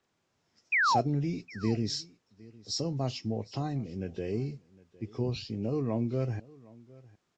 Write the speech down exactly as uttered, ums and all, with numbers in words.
Suddenly there is so much more time in a day because she no longer